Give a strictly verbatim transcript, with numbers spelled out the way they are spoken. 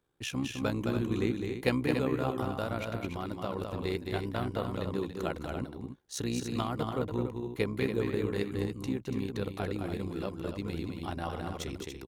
ശേഷം ബംഗളൂരുവിലെ കെമ്പെഗൗഡ അന്താരാഷ്ട്ര വിമാനത്താവളത്തിന്റെ രണ്ടാം ടെർമിനലിന്റെ ഉദ്ഘാടനവും ശ്രീ നാടപ്രഭു കെമ്പെഗൗഡയുടെ നൂറ്റിയെട്ട് മീറ്റർ അടി ഉയരമുള്ള പ്രതിമയും അനാവരണം ചെയ്തു.